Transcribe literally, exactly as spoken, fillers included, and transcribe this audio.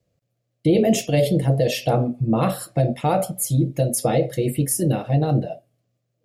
Dementsprechend hat der Stamm -mach beim Partizip dann zwei Präfixe nacheinander.